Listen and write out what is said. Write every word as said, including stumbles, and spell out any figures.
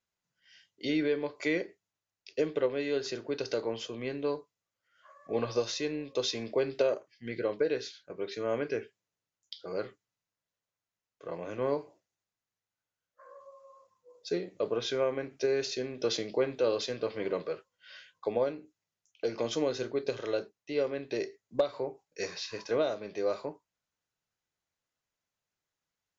y vemos que en promedio el circuito está consumiendo unos doscientos cincuenta microamperes aproximadamente. A ver, probamos de nuevo. Sí, aproximadamente ciento cincuenta a doscientos microamperes. Como ven, el consumo del circuito es relativamente bajo, es extremadamente bajo.